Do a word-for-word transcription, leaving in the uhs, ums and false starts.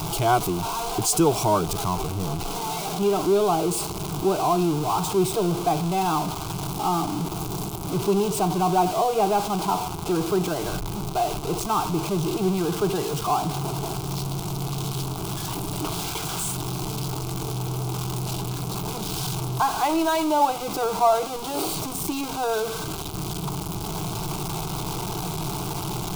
Kathy, it's still hard to comprehend. You don't realize what all you lost. We still look back now. Um, if we need something, I'll be like, oh yeah, that's on top of the refrigerator. But it's not, because even your refrigerator's gone. I, I mean, I know it hits her hard, and just to see her